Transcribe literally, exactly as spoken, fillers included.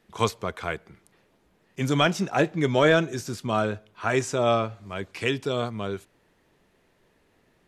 Kostbarkeiten. In so manchen alten Gemäuern ist es mal heißer, mal kälter, mal